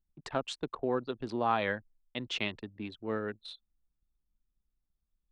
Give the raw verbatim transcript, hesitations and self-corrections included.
he touched the chords of his lyre and chanted these words.